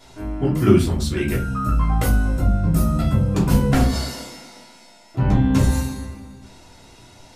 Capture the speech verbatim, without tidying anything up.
und Lösungswege.